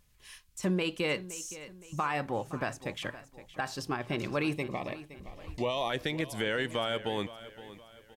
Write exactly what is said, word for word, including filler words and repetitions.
to make it, to make it viable for Best Picture. That's just my opinion. What do you think about it? Well, I think it's very viable and